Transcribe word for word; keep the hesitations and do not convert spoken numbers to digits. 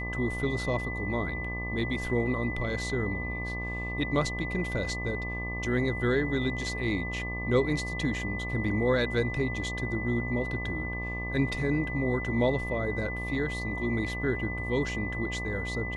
to a philosophical mind may be thrown on pious ceremonies, it must be confessed that, during a very religious age, no institutions can be more advantageous to the rude multitude, and tend more to mollify that fierce and gloomy spirit of devotion to which they are subject.